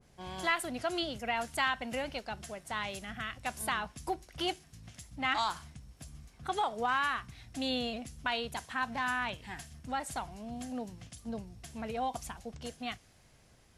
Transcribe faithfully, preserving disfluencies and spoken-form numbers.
ล่าสุดนี้ก็มีอีกแล้วจ้าเป็นเรื่องเกี่ยวกับหัวใจนะคะกับสาวกุ๊บกิ๊บนะเขาบอกว่ามีไปจับภาพได้ว่าสองหนุ่มหนุ่มมาริโอกับสาวกุ๊บกิ๊บเนี่ย